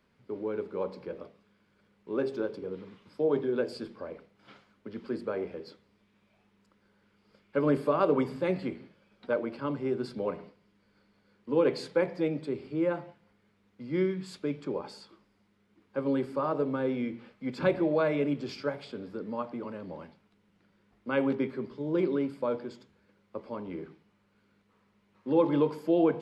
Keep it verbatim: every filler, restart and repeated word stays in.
the Word of God together. Let's do that together. Before we do, let's just pray. Would you please bow your heads? Heavenly Father, we thank you that we come here this morning, Lord, expecting to hear you speak to us. Heavenly Father, may you, you take away any distractions that might be on our mind. May we be completely focused upon you. Lord, we look forward